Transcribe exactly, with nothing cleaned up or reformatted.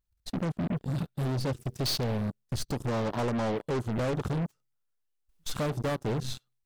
Ja, en je zegt het is, uh, het is toch wel allemaal overweldigend. Schrijf dat eens.